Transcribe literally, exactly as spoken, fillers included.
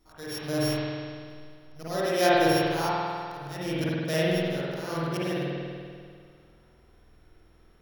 Christmas. Nor do you have to stop the many good things that are found in it.